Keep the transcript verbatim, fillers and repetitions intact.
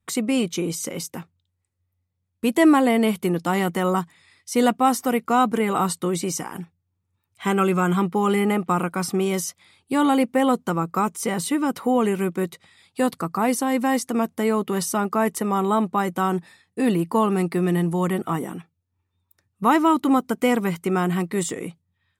yksi Bee Geesseistä. Pitemmälle en ehtinyt ajatella, sillä pastori Gabriel astui sisään. Hän oli vanhanpuolinen parkas mies, jolla oli pelottava katse ja syvät huolirypyt, jotka Kai sai väistämättä joutuessaan kaitsemaan lampaitaan yli kolmenkymmenen vuoden ajan. Vaivautumatta tervehtimään hän kysyi,